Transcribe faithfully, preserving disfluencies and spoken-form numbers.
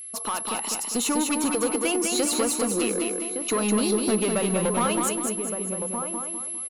Podcast, the show where we take a look at things just just as weird. Join me, your good buddy Memo Pines.